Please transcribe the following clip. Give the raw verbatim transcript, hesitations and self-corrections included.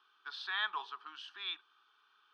the sandals of whose feet